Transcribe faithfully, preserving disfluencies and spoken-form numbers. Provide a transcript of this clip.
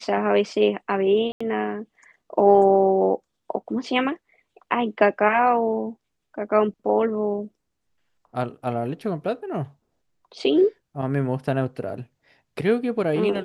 quizás a veces avena o, o ¿cómo se llama? Ay, cacao, cacao en polvo. ¿A, a la leche con plátano? Sí. A mí me gusta neutral. Creo que por ahí mm, no,